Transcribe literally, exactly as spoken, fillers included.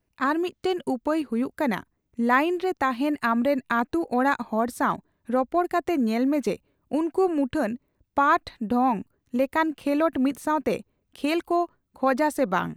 ᱟᱨᱢᱤᱫᱴᱟᱝ ᱩᱯᱟᱹᱭ ᱦᱩᱭᱩᱜ ᱠᱟᱱᱟ ᱞᱟᱭᱤᱱ ᱨᱮ ᱛᱟᱦᱮᱱ ᱟᱢᱨᱮᱱ ᱟᱹᱛᱩ ᱚᱲᱟᱜ ᱦᱚᱲ ᱥᱟᱣ ᱨᱚᱯᱚᱲ ᱠᱟᱛᱮ ᱧᱮᱞᱢᱮ ᱡᱮ ᱩᱱᱠᱩ ᱢᱩᱴᱷᱟᱹᱱ ᱯᱟᱴᱷ ᱰᱷᱚᱝ ᱞᱮᱠᱟᱱ ᱠᱷᱮᱞᱚᱸᱰ ᱢᱤᱫᱥᱟᱣᱛᱮ ᱠᱷᱮᱞ ᱠᱚ ᱠᱷᱚᱡᱟ ᱥᱮ ᱵᱟᱝ ᱾